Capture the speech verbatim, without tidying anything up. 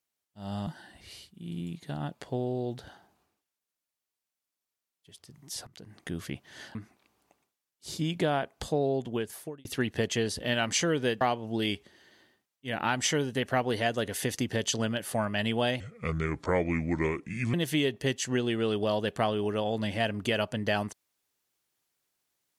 Uh, he got pulled. Just did something goofy. He got pulled with forty-three pitches, and I'm sure that probably, you know, I'm sure that they probably had like a fifty pitch limit for him anyway. And they probably would have, even if he had pitched really, really well, they probably would have only had him get up and down